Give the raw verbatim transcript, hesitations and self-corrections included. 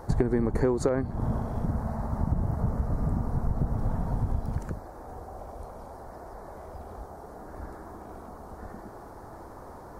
It's going to be my kill zone.